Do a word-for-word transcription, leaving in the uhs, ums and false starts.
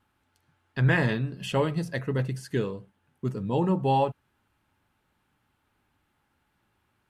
A man showing his acrobatic skill with a mono board